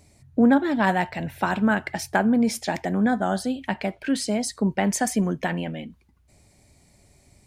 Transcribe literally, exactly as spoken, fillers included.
Una vegada que el fàrmac està administrat en una dosi, aquest procés compensa simultàniament.